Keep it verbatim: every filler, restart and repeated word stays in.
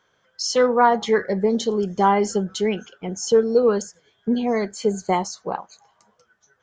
Sir Roger eventually dies of drink and Sir Lewis inherits his vast wealth.